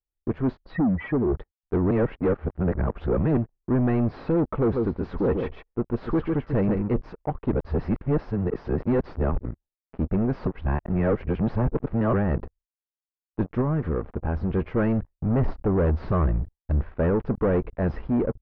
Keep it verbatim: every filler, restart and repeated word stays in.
which was too short. The rear men remained so close to the switch that the switch retained its occupancy, keeping the substance at the red. The driver of the passenger train missed the red sign and failed to brake as he